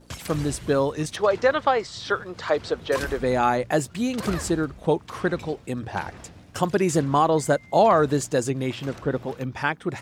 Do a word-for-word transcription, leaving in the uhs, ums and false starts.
from this bill is to identify certain types of generative A I as being considered, quote, critical impact. Companies and models that are this designation of critical impact would